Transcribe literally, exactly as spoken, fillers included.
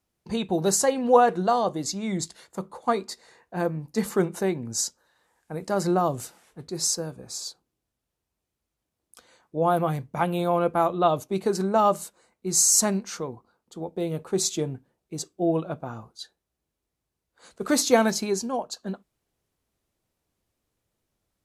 people. The same word love is used for quite um, different things, and it does love a disservice. Why am I banging on about love? Because love is central to what being a Christian is all about. For Christianity is not an